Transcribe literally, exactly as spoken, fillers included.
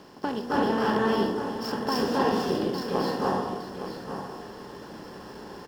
ぱり辛い酸っぱいスパイシーですけど